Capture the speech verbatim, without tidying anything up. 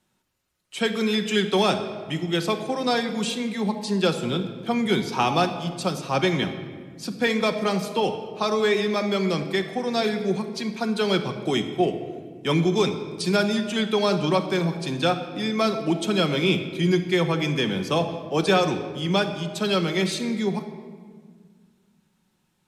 최근 일주일 동안 미국에서 코로나십구 신규 확진자 수는 평균 사만 이천사백 명, 스페인과 프랑스도 하루에 일만 명 넘게 코로나십구 확진 판정을 받고 있고, 영국은 지난 일주일 동안 누락된 확진자 일만 오천여 명이 뒤늦게 확인되면서 어제 하루 이만 이천여 명의 신규 확